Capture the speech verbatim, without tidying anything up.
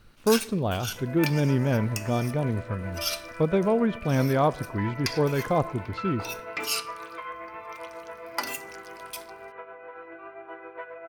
First and last, a good many men have gone gunning for me, but they've always planned the obsequies before they caught the deceased.